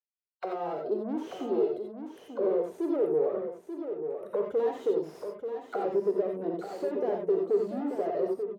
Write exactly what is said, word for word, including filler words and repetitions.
Uh, initiate a civil war or clashes uh, with the government so that they could use that as